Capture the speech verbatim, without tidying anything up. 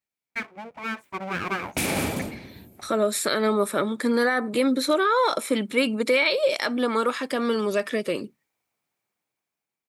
خلاص انا موافقة، ممكن نلعب جيم بسرعة في البريك بتاعي قبل ما اروح اكمل مذاكرة تاني.